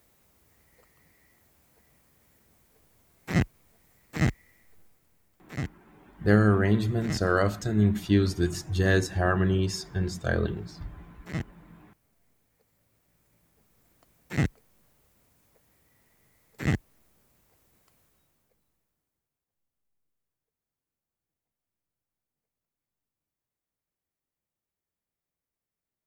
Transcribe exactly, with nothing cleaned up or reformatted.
Their arrangements are often infused with jazz harmonies and stylings.